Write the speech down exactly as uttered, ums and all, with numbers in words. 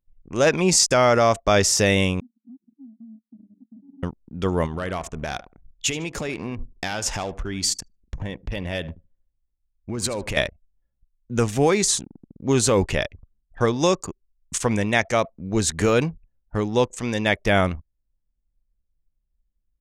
Let me start off by saying the room right off the bat. Jamie Clayton as Hell Priest, Pinhead, was okay. The voice was okay. Her look from the neck up was good. Her look from the neck down